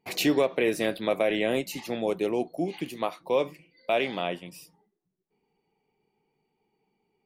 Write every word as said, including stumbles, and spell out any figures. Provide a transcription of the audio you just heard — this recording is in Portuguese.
O artigo apresenta uma variante de um modelo oculto de Markov para imagens.